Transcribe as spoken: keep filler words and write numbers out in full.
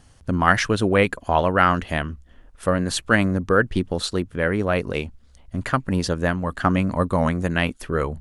The marsh was awake all around him, for in the spring the bird people sleep very lightly, and companies of them were coming or going the night through.